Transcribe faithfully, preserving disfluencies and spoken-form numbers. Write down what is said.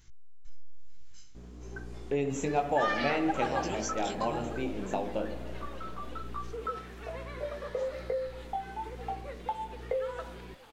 In Singapore, men cannot have their modesty insulted.